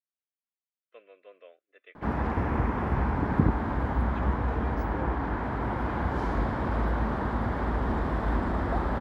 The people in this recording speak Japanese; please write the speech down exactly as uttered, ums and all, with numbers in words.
どんどんどんどん出ていく。